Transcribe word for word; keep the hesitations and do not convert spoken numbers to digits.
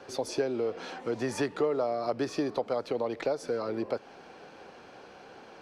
L'essentiel des écoles a baissé les températures dans les classes.